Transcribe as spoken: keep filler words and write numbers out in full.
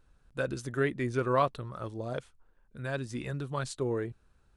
That is the great desideratum of life, and that is the end of my story.